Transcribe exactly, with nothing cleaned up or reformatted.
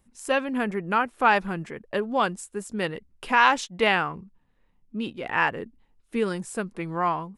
Seven hundred, not five hundred. At once, this minute. Cash down. Mitya added, feeling something wrong.